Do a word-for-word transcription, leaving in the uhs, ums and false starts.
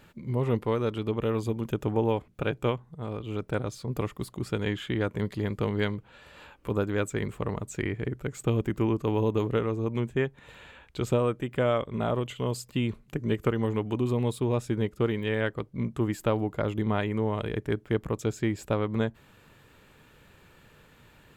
Môžem povedať, že dobré rozhodnutie to bolo preto, že teraz som trošku skúsenejší a tým klientom viem podať viacej informácií. Hej. Tak z toho titulu to bolo dobré rozhodnutie. Čo sa ale týka náročnosti, tak niektorí možno budú so mnou súhlasiť, niektorí nie. Ako tú výstavbu každý má inú a aj tie, tie procesy stavebné.